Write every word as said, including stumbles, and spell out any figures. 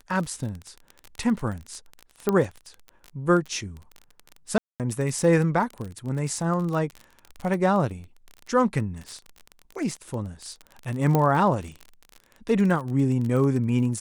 abstinence, temperance, thrift, virtue. Sometimes they say them backwards when they sound like prodigality, drunkenness, wastefulness, and immorality. They do not really know the meanings